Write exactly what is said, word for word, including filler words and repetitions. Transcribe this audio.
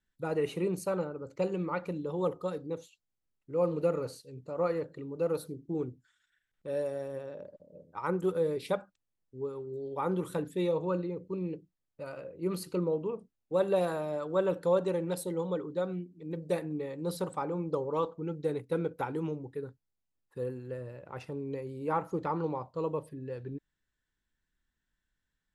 بعد عشرين سنة. أنا بتكلم معاك اللي هو القائد نفسه، اللي هو المدرس. أنت رأيك المدرس يكون آه، عنده آه، شاب و- وعنده الخلفية، وهو اللي يكون آه، يمسك الموضوع، ولا ولا الكوادر الناس اللي هم القدام نبدأ ن- نصرف عليهم دورات ونبدأ نهتم بتعليمهم وكده في ال- عشان يعرفوا يتعاملوا مع الطلبة في ال-